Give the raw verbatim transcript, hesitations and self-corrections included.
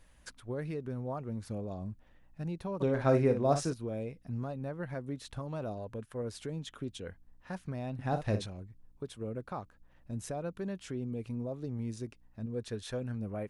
where he had been wandering so long, and he told her how he had lost his way and might never have reached home at all but for a strange creature, half man, half hedgehog, which rode a cock, and sat up in a tree making lovely music, and which had shown him the right